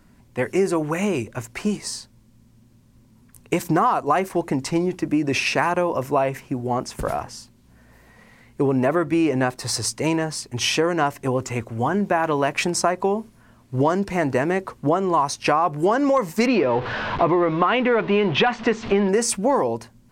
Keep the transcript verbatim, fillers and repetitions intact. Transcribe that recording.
there is a way of peace. If not, life will continue to be the shadow of life He wants for us. It will never be enough to sustain us, and sure enough, it will take one bad election cycle, one pandemic, one lost job, one more video of a reminder of the injustice in this world